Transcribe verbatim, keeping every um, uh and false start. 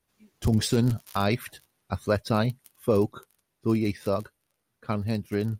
Twngsten, aifft, athletau, ffowc, ddwyieithog, canhedryn,